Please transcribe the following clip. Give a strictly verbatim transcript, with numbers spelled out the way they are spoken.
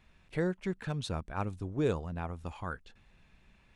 Character comes up out of the will and out of the heart.